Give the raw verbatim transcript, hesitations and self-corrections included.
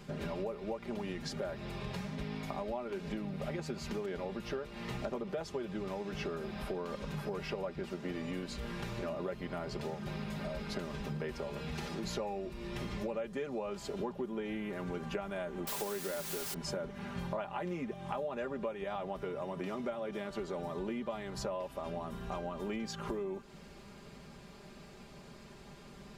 You know, what, what can we expect? I wanted to do, I guess it's really an overture. I thought the best way to do an overture for for a show like this would be to use, you know, a recognizable uh, tune from Beethoven. So what I did was work with Lee and with Johnette, who choreographed this, and said, all right, I need, I want everybody out. I want the, I want the young ballet dancers. I want Lee by himself. I want, I want Lee's crew.